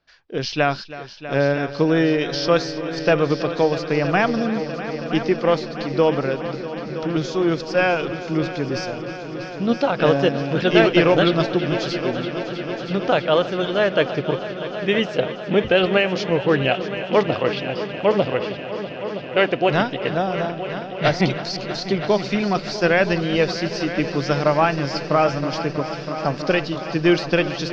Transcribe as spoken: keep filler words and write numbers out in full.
шлях, е, коли щось в тебе випадково стає мемним, і ти просто такий, добре, плюсую в це плюс п'ятдесят. Ну так, але це виглядає і, так, і роблю знаєш, наступну частину. Ну так, але це виглядає так, типу, дивіться, ми теж знаємо, що ми хуйня. Можна гроші? Можна гроші? Давайте платіть тільки. Да, да, да. А скіль, в скількох фільмах всередині є всі ці, типу, загравання з фразами, що, типу, там, в третій, ти дивишся третю частину,